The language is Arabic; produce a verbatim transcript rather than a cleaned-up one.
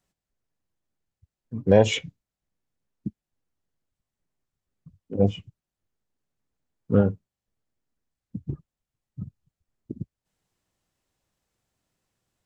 ماشي. ماشي. مم.